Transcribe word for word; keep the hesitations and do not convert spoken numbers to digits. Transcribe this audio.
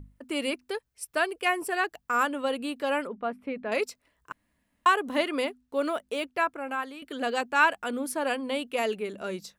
अतिरिक्त, स्तन कैंसरक आन वर्गीकरण उपस्थित अछि आ परिवार भरिमे कोनो एकटा प्रणालीक लगातार अनुसरण नहि कयल गेल अछि।